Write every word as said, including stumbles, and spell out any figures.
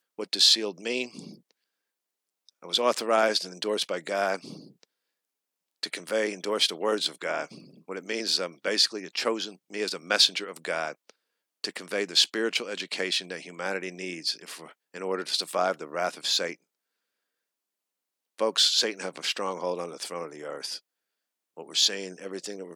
what this sealed me. I was authorized and endorsed by God to convey, endorse the words of God. What it means is I'm basically chosen, me as a messenger of God, to convey the spiritual education that humanity needs if in order to survive the wrath of Satan. Folks, Satan have a stronghold on the throne of the earth. What we're seeing, everything that we're